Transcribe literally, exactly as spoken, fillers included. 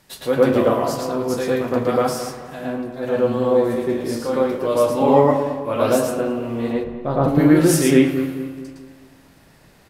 twenty dollars, I would say, twenty bucks, and I don't know if it is going to cost more or less than a minute, but we will see.